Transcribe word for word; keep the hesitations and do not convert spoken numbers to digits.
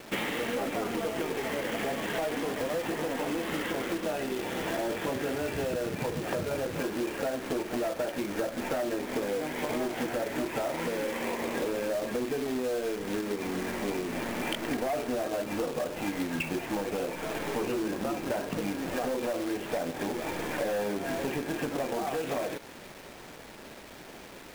Tutaj kontenery pozostawione przez mieszkańców na takich zapisanych ludzkich arkuszach. Będziemy je uważnie analizować i być może tworzymy z nich taki program mieszkańców. Co się tyczy Prawobrzeża,